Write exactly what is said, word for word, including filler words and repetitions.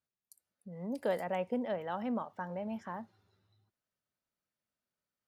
อืมเกิดอะไรขึ้นเอ่ยเล่าให้หมอฟังได้ไหมคะ